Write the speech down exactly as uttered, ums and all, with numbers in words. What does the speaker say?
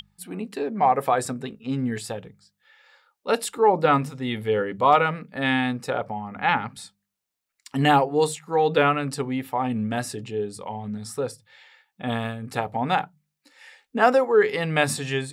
So we need to modify something in your settings. Let's scroll down to the very bottom and tap on apps. Now we'll scroll down until we find messages on this list and tap on that. Now that we're in messages,